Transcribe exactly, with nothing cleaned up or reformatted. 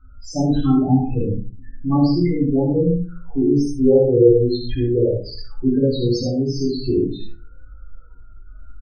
somehow after. Now second woman who is the other of these two words, we go to the second stage.